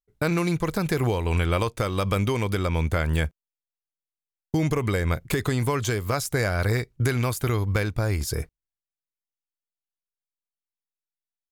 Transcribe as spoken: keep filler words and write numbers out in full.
hanno un importante ruolo nella lotta all'abbandono della montagna. Un problema che coinvolge vaste aree del nostro bel paese.